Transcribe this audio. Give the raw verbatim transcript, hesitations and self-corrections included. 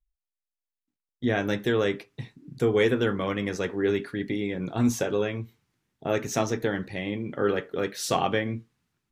Yeah, and like they're like the way that they're moaning is like really creepy and unsettling. Uh, like it sounds like they're in pain or like like sobbing.